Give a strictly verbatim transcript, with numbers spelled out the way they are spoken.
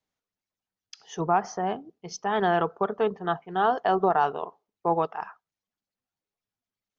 Su base está en el Aeropuerto Internacional El Dorado, Bogotá.